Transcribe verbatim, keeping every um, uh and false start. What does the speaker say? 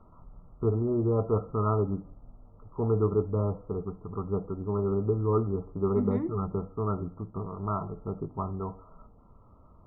per mia idea personale di come dovrebbe essere questo progetto, di come dovrebbe svolgersi, dovrebbe mm-hmm. essere una persona del tutto normale, cioè che quando